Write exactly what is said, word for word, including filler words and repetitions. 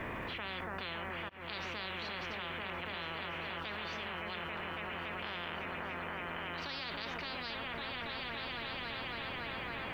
So yeah, that's kind of like